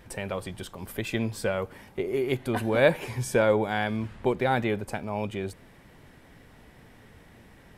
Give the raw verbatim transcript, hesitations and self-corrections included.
It turned out he'd just gone fishing, so it, it does work. So, um, but the idea of the technology is